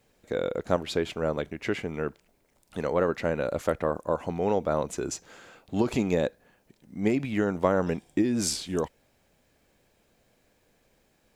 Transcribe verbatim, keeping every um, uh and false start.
a, a conversation around like nutrition or, you know, whatever, trying to affect our, our hormonal balances, looking at maybe your environment is your